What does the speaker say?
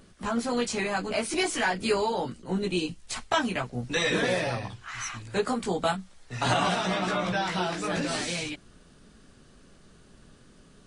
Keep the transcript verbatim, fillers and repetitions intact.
방송을 제외하고 에스비에스 라디오 오늘이 첫 방이라고. 네. 네. 아, 웰컴 투 오방. 아, 감사합니다. 감사합니다. 예, 예.